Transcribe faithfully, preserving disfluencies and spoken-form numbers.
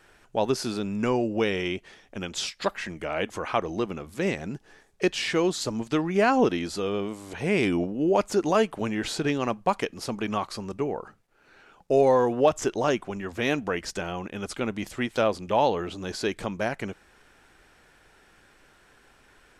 While this is in no way an instruction guide for how to live in a van, it shows some of the realities of, hey, what's it like when you're sitting on a bucket and somebody knocks on the door? Or what's it like when your van breaks down and it's going to be three thousand dollars and they say come back in a